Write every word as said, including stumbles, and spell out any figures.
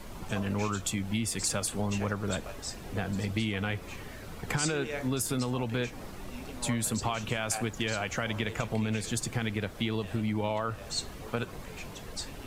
and in order to be successful in whatever that that may be. And I, I kind of listen a little bit to some podcasts with you. I try to get a couple minutes just to kind of get a feel of who you are. But